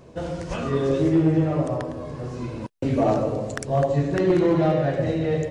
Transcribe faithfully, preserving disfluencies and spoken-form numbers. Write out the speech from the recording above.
बात हो तो जितने भी लोग यहाँ बैठेंगे